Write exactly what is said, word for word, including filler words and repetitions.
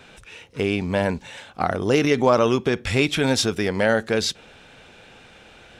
Amen. Our Lady of Guadalupe, patroness of the Americas,